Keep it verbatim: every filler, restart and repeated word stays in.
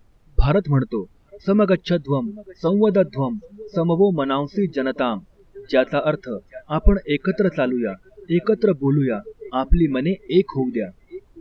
भारत म्हणतो समगच्छध्वम संवदध्वम समवो मनांसी जनताम, ज्याचा अर्थ आपण एकत्र चालूया, एकत्र बोलूया, आपली मने एक होऊ द्या.